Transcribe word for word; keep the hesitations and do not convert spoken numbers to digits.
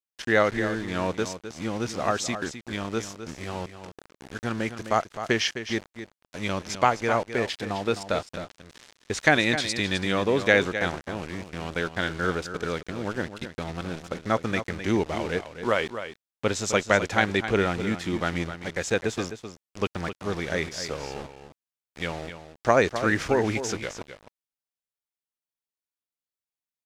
out here. You know this. You know this is our secret. You know this. You know you're gonna make the fish get. You know the spot get out fished and all this stuff. And it's kind of interesting, and you know those guys were kind of like, oh, you know, they were kind of nervous, but they're like, you know, we're gonna keep filming, and it's like nothing they can do about it. Right. Right. But it's just like by the time they put it on YouTube, I mean, like I said, this was looking like early ice, so you know, probably three, four weeks ago.